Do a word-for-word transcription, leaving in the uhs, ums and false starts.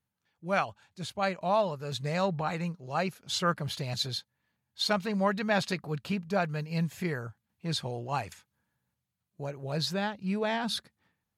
Well, despite all of those nail-biting life circumstances, something more domestic would keep Dudman in fear his whole life. What was that, you ask?